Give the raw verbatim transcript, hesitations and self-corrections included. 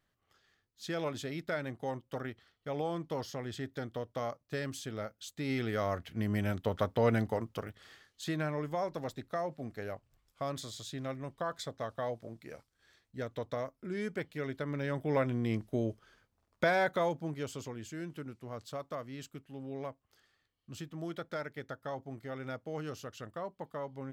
Siellä oli se itäinen konttori ja Lontoossa oli sitten tota Thamesillä Steelyard-niminen tota toinen konttori. Siinähän oli valtavasti kaupunkeja Hansassa, siinä oli noin kaksisataa kaupunkia. Ja tota, Lübeck oli tämmöinen jonkunlainen niin kuin pääkaupunki, jossa se oli syntynyt tuhatsataviisikymmentäluvulla. No sitten muita tärkeitä kaupunkia oli nämä Pohjois-Saksan kauppakaupungit,